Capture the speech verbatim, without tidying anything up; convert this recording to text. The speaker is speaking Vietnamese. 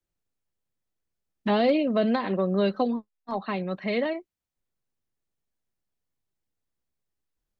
Đấy, vấn nạn của người không học hành nó thế đấy.